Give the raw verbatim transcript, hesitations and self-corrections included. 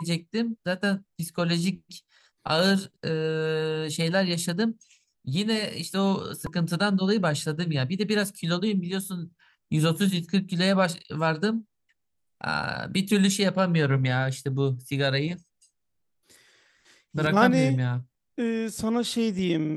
diyecektim. Zaten psikolojik ağır e, şeyler yaşadım. Yine işte o sıkıntıdan dolayı başladım ya. Bir de biraz kiloluyum biliyorsun. yüz otuz yüz kırk kiloya baş, vardım. Aa, bir türlü şey yapamıyorum ya işte bu sigarayı. Bırakamıyorum Yani ya. e, sana şey diyeyim,